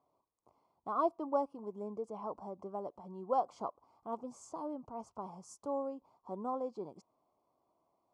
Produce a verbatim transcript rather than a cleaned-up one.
Now, I've been working with Linda to help her develop her new workshop, and I've been so impressed by her story, her knowledge and experience.